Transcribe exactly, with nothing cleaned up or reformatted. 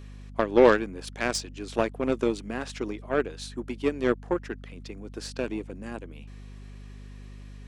Our Lord in this passage is like one of those masterly artists who begin their portrait painting with the study of anatomy.